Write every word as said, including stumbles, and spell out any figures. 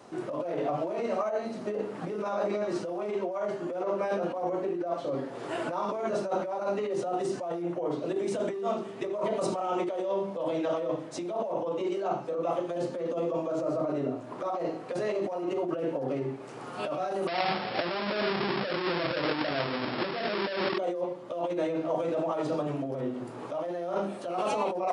Okay, a way the R H Bill Macadam is the way towards development and poverty reduction. Number does not guarantee a satisfying force. Ano ibig sabihin nun? Di porket mas marami kayo, okay na kayo. Singapore, konti nila. Pero bakit may respeto ang ibang bansa sa kanila? Bakit? Kasi quality of life okay. Saka nyo ba? A number of things na rin yung masasabihan. Kung kayo, okay na yun. Okay na mo ayos naman yung buhay. Okay na yun? Salamat sa mga